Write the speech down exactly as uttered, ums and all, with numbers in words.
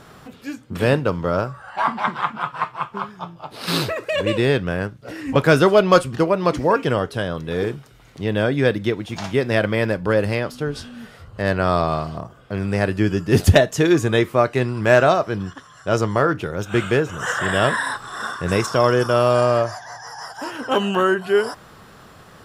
Just vend them, bro. We did, man. Because there wasn't much. There wasn't much work in our town, dude. You know, you had to get what you could get, and they had a man that bred hamsters, and uh, and then they had to do the, the tattoos, and they fucking met up, and that was a merger. That's big business, you know. And they started uh, a merger.